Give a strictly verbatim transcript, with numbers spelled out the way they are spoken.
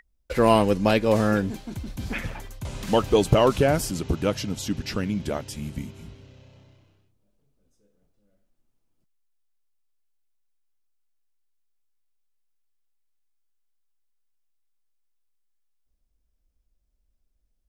Strong with Mike O'Hearn. Mark Bell's Powercast is a production of super training dot t v.